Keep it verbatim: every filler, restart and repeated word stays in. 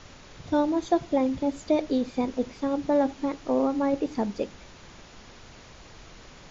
Thomas of Lancaster is an example of an over-mighty subject.